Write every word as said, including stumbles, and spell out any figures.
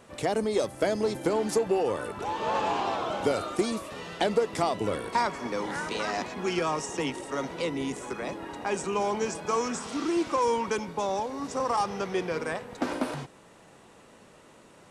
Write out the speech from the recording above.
Academy of Family Films Award. The Thief and the Cobbler. Have no fear. We are safe from any threat, as long as those three golden balls are on the minaret.